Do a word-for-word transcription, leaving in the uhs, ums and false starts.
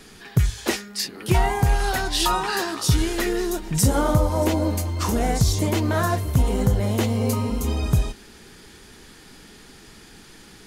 Girl, don't you, don't question my feelings.